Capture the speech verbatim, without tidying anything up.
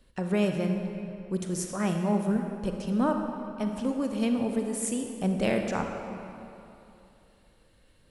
A raven, which was flying over, picked him up and flew with him over the sea, and there dropped